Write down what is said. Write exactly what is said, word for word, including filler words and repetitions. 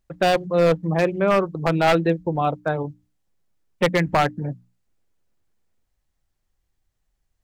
होता है अ, महल में और भंडाल देव को मारता है वो सेकंड पार्ट में।